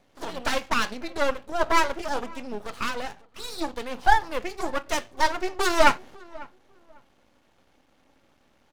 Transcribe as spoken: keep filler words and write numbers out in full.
สนใจป่านนี้พี่โดนกลัวบ้านแล้วพี่ออกไปกินหมูกระทะแล้วพี่อยู่แต่ในห้องเนี่ยพี่อยู่มาเจ็ดวันแล้วพี่เบื่อ